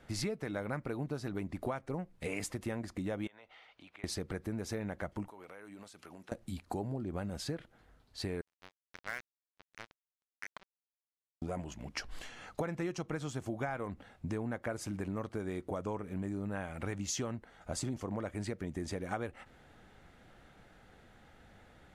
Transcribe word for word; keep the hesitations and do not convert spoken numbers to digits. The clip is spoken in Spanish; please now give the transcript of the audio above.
diecisiete, la gran pregunta es el veinticuatro, este tianguis que ya viene y que se pretende hacer en Acapulco, Guerrero, y uno se pregunta, ¿y cómo le van a hacer? Se dudamos mucho. cuarenta y ocho presos se fugaron de una cárcel del norte de Ecuador en medio de una revisión, así lo informó la agencia penitenciaria. A ver...